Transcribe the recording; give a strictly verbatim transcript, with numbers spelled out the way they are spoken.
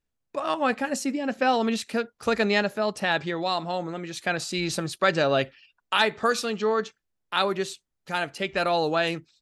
oh, I kind of see the N F L. Let me just c- click on the N F L tab here while I'm home, and let me just kind of see some spreads I like. I personally, George, I would just kind of take that all away.